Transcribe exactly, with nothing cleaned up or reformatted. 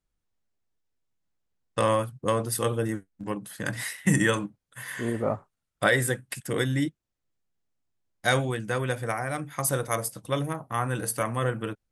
اه اه، ده سؤال غريب برضه يعني. يلا. ايه بقى؟ عايزك تقول لي أول دولة في العالم حصلت على استقلالها عن الاستعمار البريطاني.